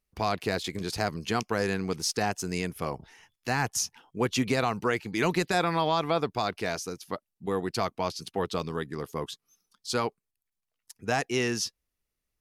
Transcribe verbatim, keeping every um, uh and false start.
podcast, you can just have them jump right in with the stats and the info. That's what you get on Breaking B. You don't get that on a lot of other podcasts. That's where we talk Boston sports on the regular, folks. So that is